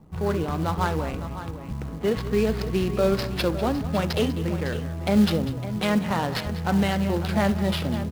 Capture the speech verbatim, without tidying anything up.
forty on the highway. This Prius V boasts a one point eight liter engine and has a manual transmission.